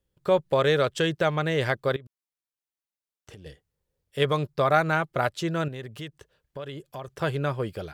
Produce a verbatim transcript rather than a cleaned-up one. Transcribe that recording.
ଙ୍କ ପରେ ରଚୟିତାମାନେ ଏହା କରିଥିଲେ, ଏବଂ ତରାନା ପ୍ରାଚୀନ ନିର୍ଗିତ୍ ପରି ଅର୍ଥହୀନ ହୋଇଗଲା ।